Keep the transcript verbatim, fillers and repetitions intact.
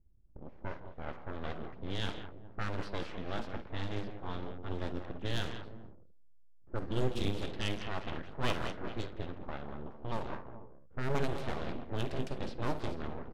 After eleven p m Carmen says she left her panties on under the pajamas. Her blue jeans, a tank top, and her sweater were heaped in a pile on the floor. Carmen and Kelly went into the smoking room